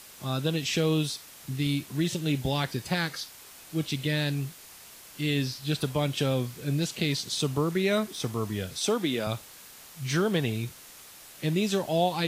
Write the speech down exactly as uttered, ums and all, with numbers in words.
Uh, then it shows the recently blocked attacks, which again is just a bunch of, in this case, Suburbia, Suburbia, Serbia, Germany, and these are all I